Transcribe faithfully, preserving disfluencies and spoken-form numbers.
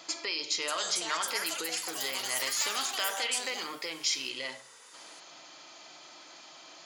specie oggi note di questo genere sono state rinvenute in Cile.